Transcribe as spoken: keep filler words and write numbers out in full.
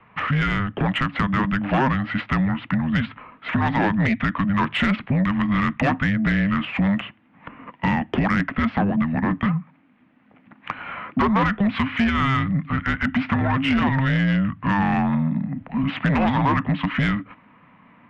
fie concepția de adecvare în sistemul spinozist. Spinoza admite că din acest punct de vedere toate ideile sunt uh, corecte sau adevărate, dar nu are cum să fie epistemologia lui uh, Spinoza, nu are cum să fie